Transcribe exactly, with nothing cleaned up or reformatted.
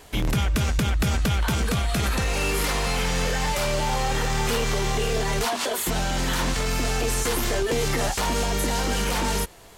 People be like, what the fuck? It's just the liquor on my tongue.